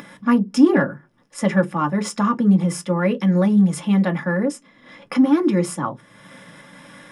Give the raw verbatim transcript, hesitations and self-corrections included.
"My dear," said her father, stopping in his story and laying his hand on hers, "command yourself.